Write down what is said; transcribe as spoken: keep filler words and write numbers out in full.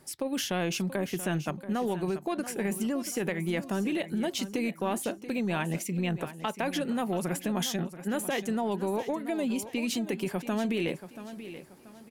с повышающим коэффициентом. Налоговый кодекс разделил все дорогие автомобили на четыре класса премиальных сегментов, а также на возрасты машин. На сайте налогового органа есть перечень таких автомобилей.